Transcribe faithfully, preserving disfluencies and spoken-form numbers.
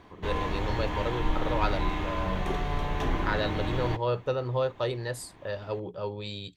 يعني ان هم يتمرنوا يتمرنوا على ال- على المدينه، وان هو ابتدى ان هو يقيم ناس، آه، او او ي-